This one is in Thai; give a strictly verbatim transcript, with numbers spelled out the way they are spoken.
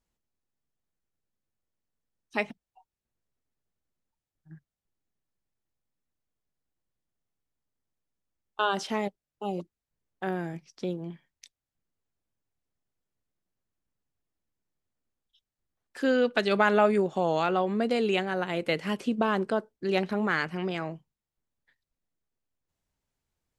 ใครอ่าใช่ใช่อ่าจริงคือปัจจุบันเราอยู่หอเราไม่ได้เลี้ยงอะไรแต่ถ้าที่บ้านก็เลี้ยงทั้งหมาทั้งแมว